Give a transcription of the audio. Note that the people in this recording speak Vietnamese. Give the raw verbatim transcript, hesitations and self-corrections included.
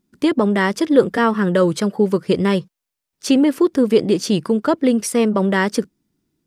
tiếp bóng đá chất lượng cao hàng đầu trong khu vực hiện nay. chín mươi phút thư viện địa chỉ cung cấp link xem bóng đá trực